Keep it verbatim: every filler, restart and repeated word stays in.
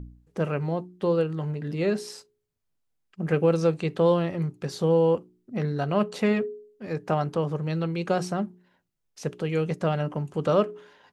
terremoto del dos mil diez. Recuerdo que todo empezó en la noche, estaban todos durmiendo en mi casa, excepto yo que estaba en el computador.